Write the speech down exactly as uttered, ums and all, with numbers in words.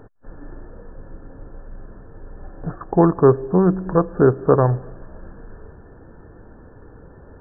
Сколько стоит процессорам?